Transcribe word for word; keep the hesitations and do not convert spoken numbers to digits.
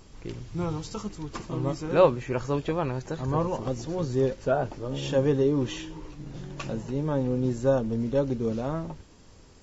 לא, לא שצריך עצמו תשובה. לא, בשביל לחזור בתשובה, אני צריך... אמרנו, עצמו זה שווה לאיוש. אז אם היינו ניזהר במידה גדולה,